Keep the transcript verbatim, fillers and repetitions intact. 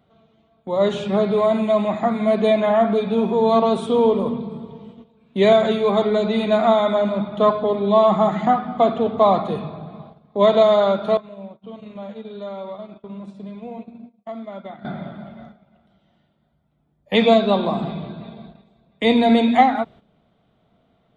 وأشهد أن محمدًا عبده ورسوله يا أيها الذين آمنوا اتقوا الله حق تقاته ولا تموتن إلا وأنتم مسلمون أما بعد عباد الله إن من أعظم